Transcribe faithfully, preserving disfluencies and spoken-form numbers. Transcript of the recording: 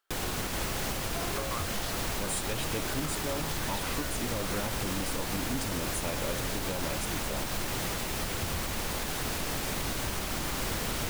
Das Recht der Künstler, auch Schutz ihrer Werke muss auch im Internetzeitalter gewährleistet sein.